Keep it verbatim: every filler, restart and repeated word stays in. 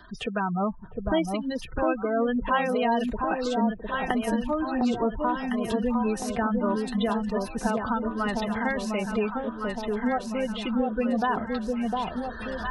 Mister Bamo, placing this poor girl entirely out of the question, and supposing it were possible to bring these scoundrels to justice without compromising her safety, what good should we bring about?